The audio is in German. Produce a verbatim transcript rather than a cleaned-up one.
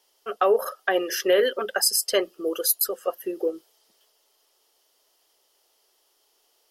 auch einen Schnell- und Assistent-Modus zur Verfügung.